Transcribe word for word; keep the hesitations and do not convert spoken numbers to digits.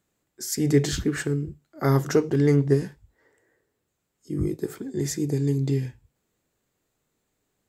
see the description. I have dropped the link there. You will definitely see the link there.